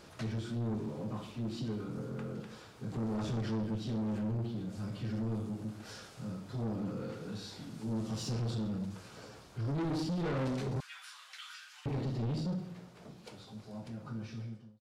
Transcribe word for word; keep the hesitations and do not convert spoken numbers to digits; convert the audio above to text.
Et je me souviens en particulier aussi de la collaboration avec Jean Petit en Allemand, qui, avec qui je vois beaucoup pour euh, notre assistance en ce domaine. Je voulais aussi euh, revenir sur le cathétérisme, parce qu'on pourra appeler après la chirurgie.